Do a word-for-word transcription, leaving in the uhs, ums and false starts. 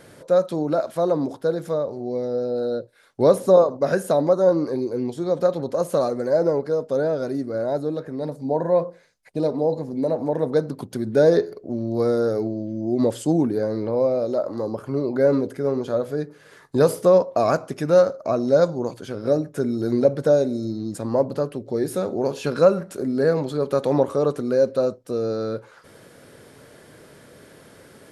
بتاعته لا فعلا مختلفة و واسطة بحس عامة ال- الموسيقى بتاعته بتأثر على البني آدم وكده بطريقة غريبة. يعني عايز أقول لك إن أنا في مرة أحكي لك موقف إن أنا في مرة بجد كنت متضايق و... ومفصول، يعني اللي هو لا م- مخنوق جامد كده ومش عارف إيه. يا اسطى قعدت كده على اللاب ورحت شغلت ال- اللاب بتاع السماعات بتاعته كويسة، ورحت شغلت اللي هي الموسيقى بتاعت عمر خيرت اللي هي بتاعت